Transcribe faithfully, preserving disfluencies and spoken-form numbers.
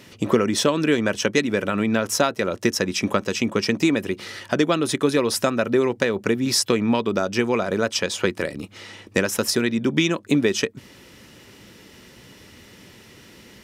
In quello di Sondrio i marciapiedi verranno innalzati all'altezza di cinquantacinque centimetri, adeguandosi così allo standard europeo previsto in modo da agevolare l'accesso ai treni. Nella stazione di Dubino, invece,